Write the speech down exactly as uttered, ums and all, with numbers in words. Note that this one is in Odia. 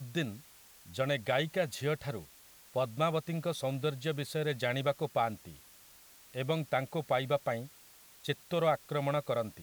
ଆଲାଉଦ୍ଦିନ୍ ଜଣେ ଗାୟିକା ଝିଅଠାରୁ ପଦ୍ମାବତୀଙ୍କ ସୌନ୍ଦର୍ଯ୍ୟ ବିଷୟରେ ଜାଣିବାକୁ ପାଆନ୍ତି ଏବଂ ତାଙ୍କୁ ପାଇବା ପାଇଁ ଚିତ୍ତୋର ଆକ୍ରମଣ କରନ୍ତି ।